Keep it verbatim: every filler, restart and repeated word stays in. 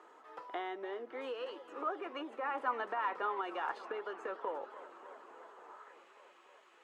And then create. Look at these guys on the back. Oh my gosh, they look so cool.